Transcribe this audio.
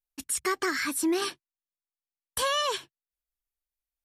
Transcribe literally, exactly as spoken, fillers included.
打ち方はじめ、てー